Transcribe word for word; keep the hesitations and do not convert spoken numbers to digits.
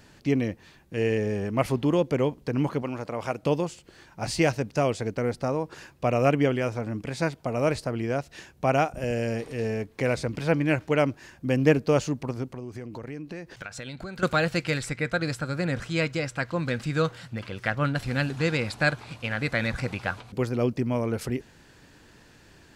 tiene eh, más futuro, pero tenemos que ponernos a trabajar todos, así ha aceptado el secretario de Estado, para dar viabilidad a las empresas, para dar estabilidad, para eh, eh, que las empresas mineras puedan vender toda su producción corriente. Tras el encuentro parece que el secretario de Estado de Energía ya está convencido de que el carbón nacional debe estar en la dieta energética. Después de la última ola de frío